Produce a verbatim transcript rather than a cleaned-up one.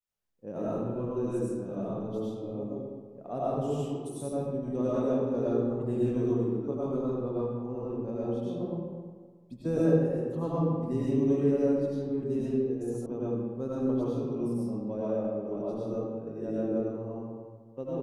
E, annem orada izin e, arkadaşlarla beraber. E, arkadaş çok sert bir müdahale yaptı. Ayağımın bileğine doğru gitti. Tabii ben de ben ona dayanmıştım ama bir de e, tam bileğim oraya geldiği için böyle bileğim e, sapı yaptı. Ben en başta kırıldı sandım. Bayağı böyle acıdan e, yerlerden falan.